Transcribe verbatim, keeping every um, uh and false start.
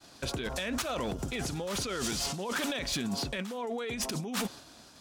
And Tuttle. It's more service, more connections, and more ways to move